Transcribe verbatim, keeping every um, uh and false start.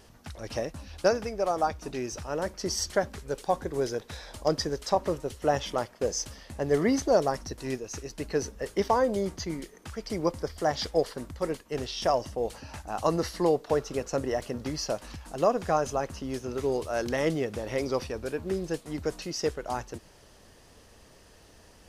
Okay, another thing that I like to do is I like to strap the Pocket Wizard onto the top of the flash like this. And the reason I like to do this is because if I need to quickly whip the flash off and put it in a shelf or uh, on the floor pointing at somebody, I can do so. A lot of guys like to use a little uh, lanyard that hangs off here, but it means that you've got two separate items.